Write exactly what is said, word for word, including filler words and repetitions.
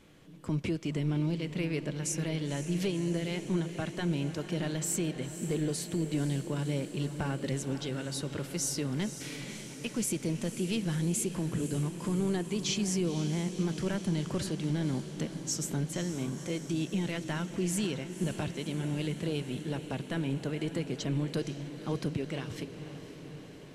compiuti da Emanuele Trevi e dalla sorella, di vendere un appartamento che era la sede dello studio nel quale il padre svolgeva la sua professione, e questi tentativi vani si concludono con una decisione maturata nel corso di una notte, sostanzialmente, di in realtà acquisire da parte di Emanuele Trevi l'appartamento. Vedete che c'è molto di autobiografico.